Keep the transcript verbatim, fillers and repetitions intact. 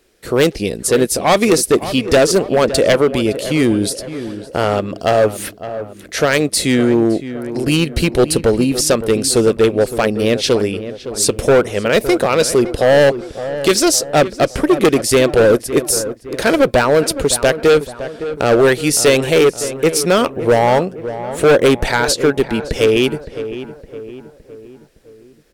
Corinthians. And it's obvious that he doesn't want to ever be accused um, of trying to lead people to believe something so that they will financially support him. And I think, honestly, Paul gives us a, a pretty good example. It's, it's kind of a balanced perspective uh, where he's saying, hey, it's, it's not wrong for a pastor to be paid